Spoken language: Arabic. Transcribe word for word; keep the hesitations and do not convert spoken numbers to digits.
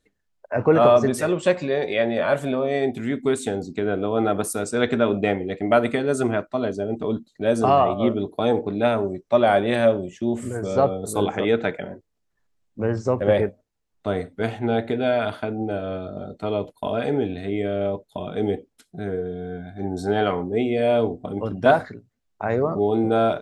كل اه التفاصيل دي. بيسأله بشكل يعني عارف اللي هو ايه انترفيو كويستشنز كده، اللي هو انا بس اسئله كده قدامي، لكن بعد كده لازم هيطلع زي ما انت قلت، لازم هيجيب اه القائمه كلها ويطلع عليها ويشوف آه، بالظبط بالظبط صلاحيتها كمان. بالظبط تمام. كده. طيب احنا كده اخدنا ثلاث قوائم، اللي هي قائمه آه، الميزانيه العموميه وقائمه الدخل. والدخل. ايوه. وقلنا